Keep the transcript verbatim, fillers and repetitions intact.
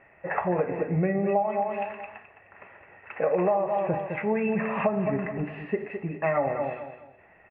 let's call it, is it Moonlight? It will last for three hundred sixty hours.